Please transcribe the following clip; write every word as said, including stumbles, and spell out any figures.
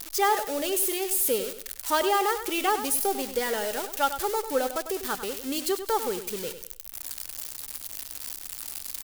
ଦୁଇହଜାର ଉଣେଇଶରେ ସେ ହରିୟାଣା କ୍ରୀଡ଼ା ବିଶ୍ୱବିଦ୍ୟାଳୟର ପ୍ରଥମ କୁଳପତି ଭାବେ ନିଯୁକ୍ତ ହୋଇଥିଲେ।